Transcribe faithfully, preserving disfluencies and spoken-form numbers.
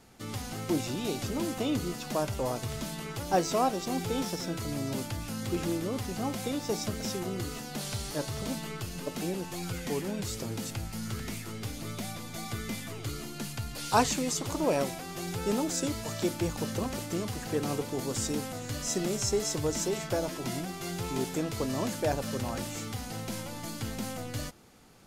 Os dias não têm vinte e quatro horas. As horas não têm sessenta minutos. Os minutos não têm sessenta segundos. É tudo apenas por um instante. Acho isso cruel. E não sei por que perco tanto tempo esperando por você, se nem sei se você espera por mim e o tempo não espera por nós.